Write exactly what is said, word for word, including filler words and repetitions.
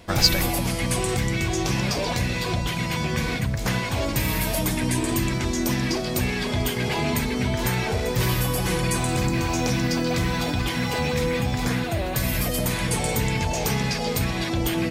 Interesting.